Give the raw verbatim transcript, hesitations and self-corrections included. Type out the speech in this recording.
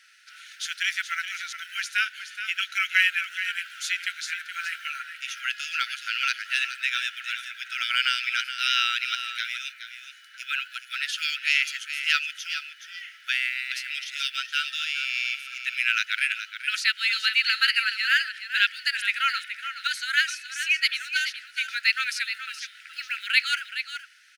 Se utiliza para cosas como esta y no creo que haya en el mundo ningún sitio que se le pueda igualar. Y sobre todo una cosa, ¿no? La cantidad de gente que ha habido por el circuito blaugrana, la animación que ha habido. Y bueno, pues con eso que se sucedía mucho, ya mucho, pues hemos ido avanzando y, y termina la carrera, la carrera. No se ha podido batir la marca nacional, pero apunten este crono. Dos horas, siete minutos, cincuenta y nueve segundos. Un nuevo récord, récord.